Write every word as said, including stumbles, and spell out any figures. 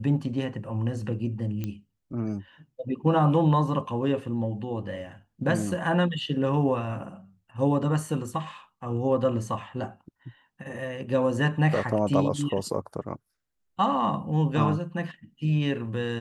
البنت دي هتبقى مناسبة جدا ليه. امم. بيكون عندهم نظرة قوية في الموضوع ده يعني. بس امم. انا مش اللي هو هو ده بس اللي صح او هو ده اللي صح، لا. آه، جوازات ناجحة تعتمد على كتير. الاشخاص اكتر. اه اه. وجوازات ناجحة كتير